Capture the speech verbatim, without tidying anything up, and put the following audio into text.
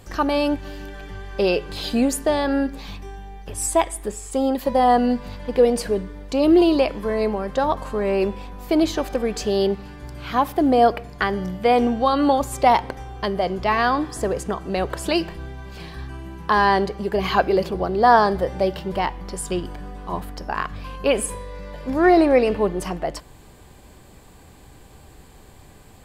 coming, it cues them, it sets the scene for them. They go into a dimly lit room or a dark room, finish off the routine, have the milk, and then one more step and then down, so it's not milk sleep. And you're going to help your little one learn that they can get to sleep after that. It's really, really important to have bedtime.